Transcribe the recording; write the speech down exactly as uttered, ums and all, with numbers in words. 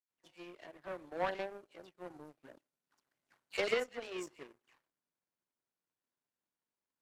and her mourning into a movement. It isn't easy.